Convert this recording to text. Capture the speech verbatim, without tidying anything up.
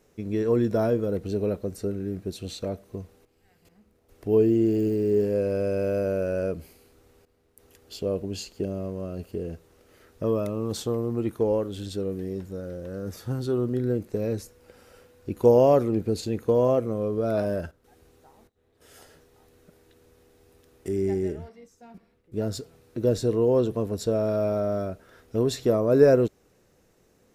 Holy Diver, hai preso quella canzone lì, mi piace un sacco. Poi, eh, non so come si chiama, che... Vabbè, non so, non mi ricordo sinceramente, eh, sono mille in testa. I corno, mi piacciono i corno, vabbè. E Guns, Guns N' Roses quando faceva... come si chiama? Valero